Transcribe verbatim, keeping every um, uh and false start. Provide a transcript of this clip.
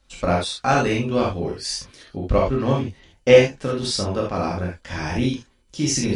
pratos além do arroz. O próprio nome é tradução da palavra kari, que significa